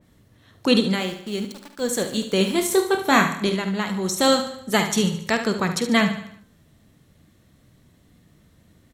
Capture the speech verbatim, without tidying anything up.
Quy định này khiến cho các cơ sở y tế hết sức vất vả để làm lại hồ sơ, giải trình các cơ quan chức năng.